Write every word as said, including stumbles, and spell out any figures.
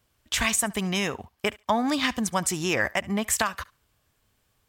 Try something new. It only happens once a year at Knix dot com.